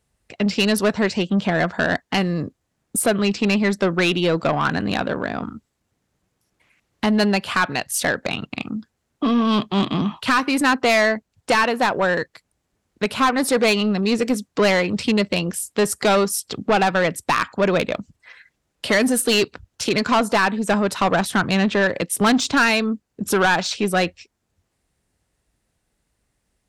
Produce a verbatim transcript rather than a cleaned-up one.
and Tina's with her taking care of her, and suddenly Tina hears the radio go on in the other room. And then the cabinets start banging. Mm-mm-mm. Kathy's not there. Dad is at work. The cabinets are banging. The music is blaring. Tina thinks, this ghost, whatever, it's back. What do I do? Karen's asleep. Tina calls Dad, who's a hotel restaurant manager. It's lunchtime. It's a rush. He's like,